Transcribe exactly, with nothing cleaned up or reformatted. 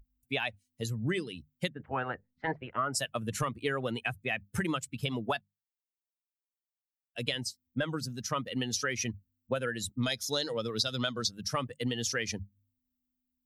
F B I has really hit the toilet since the onset of the Trump era, when the F B I pretty much became a weapon against members of the Trump administration, whether it is Mike Flynn or whether it was other members of the Trump administration.